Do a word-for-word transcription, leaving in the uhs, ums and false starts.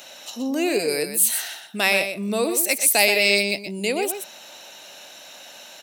includes my most exciting, newest